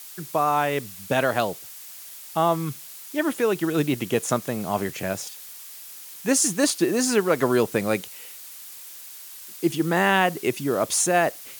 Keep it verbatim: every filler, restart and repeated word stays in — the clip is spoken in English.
by BetterHelp. Um, you ever feel like you really need to get something off your chest? This is this this is a, like a real thing. Like, if you're mad, if you're upset,